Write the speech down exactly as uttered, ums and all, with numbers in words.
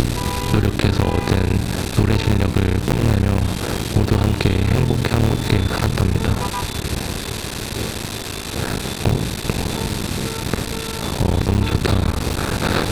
노력해서 얻은 노래 실력을 뽐내며 모두 함께 행복해 함께 살았답니다. 어, 어, 너무 좋다.